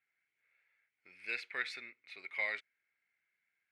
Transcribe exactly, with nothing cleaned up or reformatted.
This person, so the cars